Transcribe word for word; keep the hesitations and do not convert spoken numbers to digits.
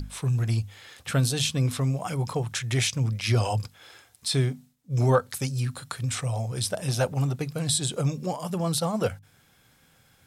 from really transitioning from what I would call traditional job to work that you could control? Is that is that one of the big bonuses? And what other ones are there?